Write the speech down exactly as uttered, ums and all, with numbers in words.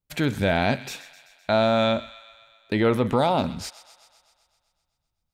After that, uh, they go to the bronze.